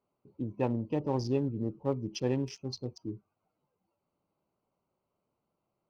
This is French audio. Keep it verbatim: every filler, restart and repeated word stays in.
Il termine quatorzième d'une épreuve du Challenge Transfer Tour.